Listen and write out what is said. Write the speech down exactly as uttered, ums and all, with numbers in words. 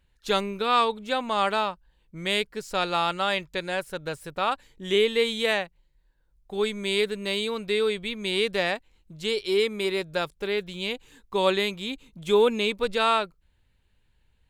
चंगा होग जां माड़ा, में इक सलाना इंटरनैट्ट सदस्यता लेई लेई ऐ। कोई मेद नेईं होंदे होई बी मेद ऐ जे एह् मेरे दफतरै दियें कॉलें गी जोह् नेईं पजाग।